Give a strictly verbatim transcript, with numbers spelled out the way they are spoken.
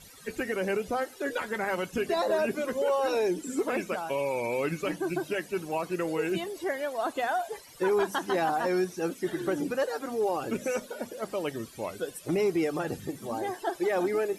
a ticket ahead of time, they're not gonna have a ticket. That happened once. Somebody's like, oh, and he's like dejected, walking away. You didn't turn and walk out. It was, yeah, it was, it was super depressing. But that happened once. I felt like it was twice. But maybe it might have been twice. But yeah, we run into